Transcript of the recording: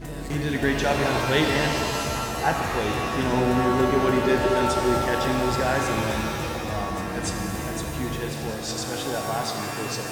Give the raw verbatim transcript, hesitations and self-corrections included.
He did a great job behind the plate and at the plate. You know, when we look at what he did defensively, catching those guys, and then um, had some had some huge hits for us, especially that last one.